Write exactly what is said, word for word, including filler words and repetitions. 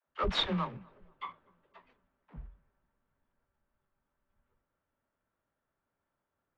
Otrzymał.